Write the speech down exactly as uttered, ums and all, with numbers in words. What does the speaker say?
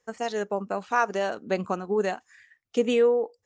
la sèrie de Pompeu Fabra, ben coneguda, que diu